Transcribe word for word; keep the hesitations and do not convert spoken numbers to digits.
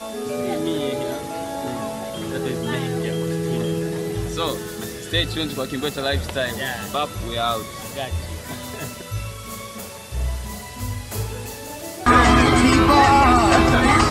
So stay tuned for Kimbweta Lifestyle. Yeah. Bap, we out. Got you.